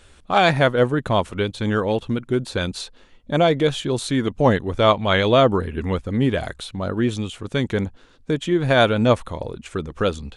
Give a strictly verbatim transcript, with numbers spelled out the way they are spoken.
I have every confidence in your ultimate good sense, and I guess you'll see the point without my elaborating with a meat axe my reasons for thinking that you've had enough college for the present.